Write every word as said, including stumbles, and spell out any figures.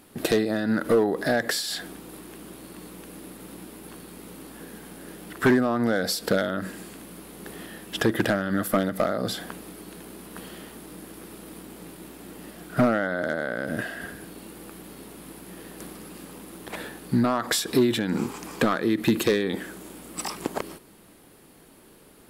K N O X. Pretty long list. Uh, just take your time, you'll find the files. Alright. Nox agent dot A P K.